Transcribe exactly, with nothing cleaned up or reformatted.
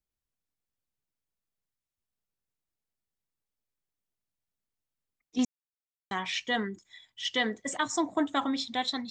Die Ja, stimmt, stimmt. Ist auch so 'n Grund, warum ich in Deutschland nicht